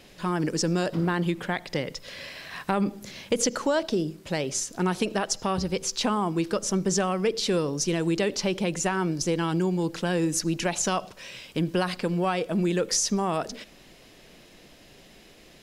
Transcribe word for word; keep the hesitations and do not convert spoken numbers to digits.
time, and it was a Merton man who cracked it. Um, it's a quirky place, and I think that's part of its charm. We've got some bizarre rituals. You know, we don't take exams in our normal clothes. We dress up in black and white, and we look smart.